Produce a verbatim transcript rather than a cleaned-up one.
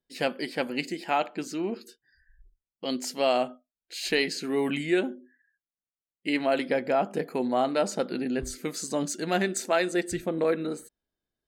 Ich habe ich hab richtig hart gesucht. Und zwar Chase Roullier, ehemaliger Guard der Commanders, hat in den letzten fünf Saisons immerhin zweiundsechzig von neunundsechzig